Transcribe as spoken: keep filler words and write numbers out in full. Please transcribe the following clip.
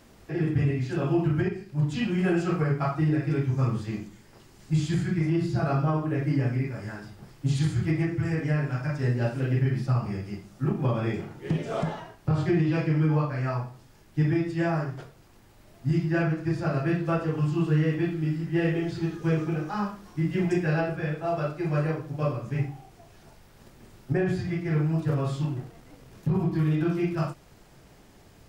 Les bénédictions dans votre pays, vous tirez le lien sur le parti de laquelle tu vas aussi. Il suffit que y ait ça là-bas ou laquelle il y a des caillasses. Il suffit que y ait plein de gens, la carte il y a plein de gens sans rien. L'où va aller. Parce que les gens qui me voient caillasses, qui me tiennent, ils disent avec ça, la bête bat les ressources, il y a une bête me dit bien, même si tu peux le ah, il dit vous êtes là, vous faites pas, parce que vous allez pas faire. Même si quelqu'un monte à ma soupe, vous vous tenez deux cas.